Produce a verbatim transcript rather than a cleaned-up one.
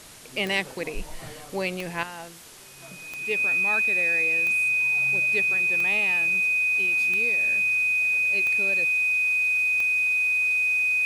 inequity when you have different market areas with different demand each year. It could